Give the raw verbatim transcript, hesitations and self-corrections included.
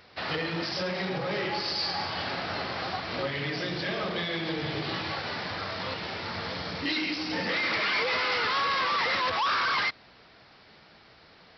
In second place, ladies and gentlemen, East Haven.